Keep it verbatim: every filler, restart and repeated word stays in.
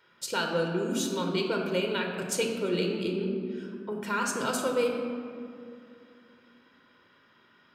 Slappet at luse, som om det ikke var planlagt og tænkt på længe inden, om Carsten også var med.